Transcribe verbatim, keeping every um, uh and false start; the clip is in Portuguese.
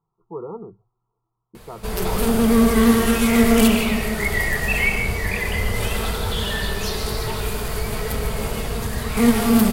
por ano. E tá